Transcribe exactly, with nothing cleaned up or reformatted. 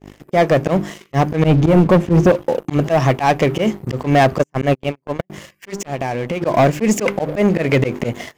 क्या करता हूँ, यहाँ पे मैं गेम को फिर से मतलब हटा करके, देखो मैं आपका सामने गेम को मैं फिर से हटा रहा हूँ, ठीक है। और फिर से ओपन करके देखते हैं,